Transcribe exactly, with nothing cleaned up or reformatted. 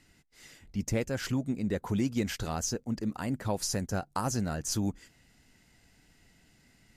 Die Täter schlugen in der Kollegienstraße und im Einkaufscenter Arsenal zu.